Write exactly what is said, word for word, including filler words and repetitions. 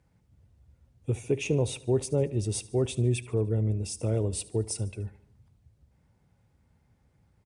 The fictional Sports Night is a sports news program in the style of SportsCenter.